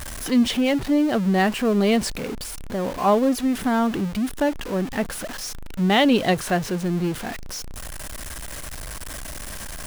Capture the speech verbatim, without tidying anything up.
This enchanting of natural landscapes, there will always be found a defect or an excess. Many excesses and defects.